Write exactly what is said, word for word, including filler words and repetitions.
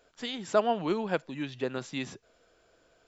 See, someone will have to use Genesis